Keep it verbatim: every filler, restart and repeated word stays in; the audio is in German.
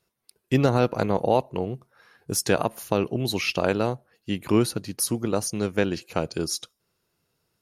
Innerhalb einer Ordnung ist der Abfall umso steiler, je größer die zugelassene Welligkeit ist.